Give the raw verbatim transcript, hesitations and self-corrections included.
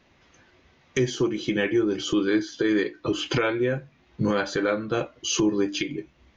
Es originario del sudeste de Australia, Nueva Zelanda, sur de Chile.